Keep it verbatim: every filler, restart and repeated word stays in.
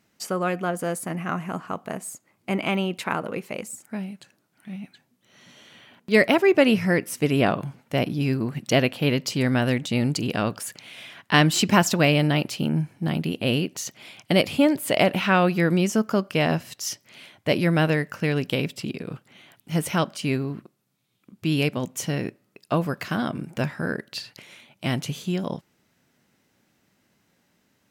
the Lord loves us and how he'll help us in any trial that we face. Right, right. Your Everybody Hurts video that you dedicated to your mother, June D. Oakes, um, she passed away in nineteen ninety-eight, and it hints at how your musical gift that your mother clearly gave to you has helped you be able to overcome the hurt and to heal.